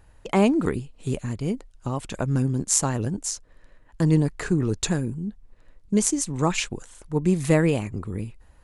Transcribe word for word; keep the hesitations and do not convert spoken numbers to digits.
Angry, he added, after a moment's silence, and in a cooler tone. Missus Rushworth will be very angry.